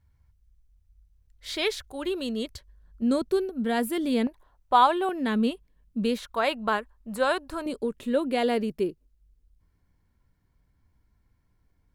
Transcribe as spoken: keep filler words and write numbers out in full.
শেষ কুড়ি মিনিট নতুন ব্রাজিলিয়ান পাওলোর নামে বেশ কয়েকবার জয়ধ্বনি উঠল গ্যালারিতে।